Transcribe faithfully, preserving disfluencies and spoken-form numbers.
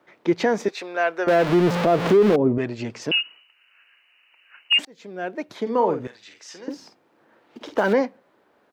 Geçen seçimlerde verdiğiniz partiye mi oy vereceksiniz? Bu seçimlerde kime oy vereceksiniz? İki tane